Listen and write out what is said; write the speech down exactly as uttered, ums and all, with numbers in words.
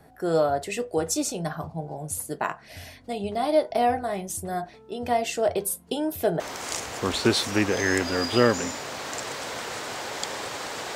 个就是国际性的航空公司吧。那 United Airlines 呢，应该说 it's infamous. Of course, this would be the area they're observing.